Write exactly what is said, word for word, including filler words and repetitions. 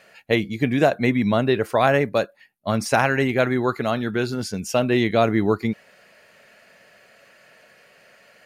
hey, you can do that maybe Monday to Friday, but on Saturday, you got to be working on your business, and Sunday, you got to be working